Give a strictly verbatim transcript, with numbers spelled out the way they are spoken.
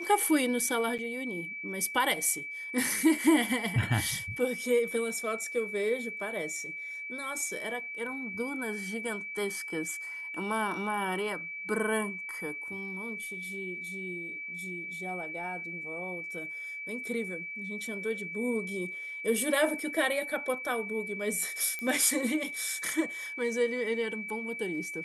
Nunca fui no Salar de Uyuni, mas parece. Porque pelas fotos que eu vejo, parece. Nossa, era, eram dunas gigantescas. Uma, uma areia branca com um monte de, de, de, de alagado em volta. É incrível. A gente andou de buggy. Eu jurava que o cara ia capotar o buggy, mas, mas ele, mas ele, ele era um bom motorista.